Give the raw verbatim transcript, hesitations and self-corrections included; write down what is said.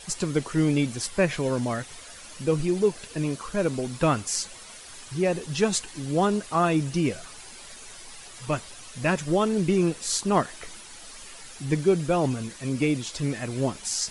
The rest of the crew needs a special remark, though he looked an incredible dunce. He had just one idea, but that one being snark. The good bellman engaged him at once.